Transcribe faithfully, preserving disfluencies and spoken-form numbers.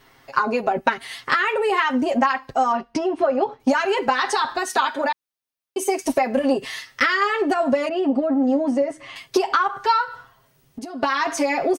आगे बढ़ पाए। And we have that team for you. यार ये बैच आपका स्टार्ट हो रहा है sixth February and the very good news is कि आपका जो बैच है उस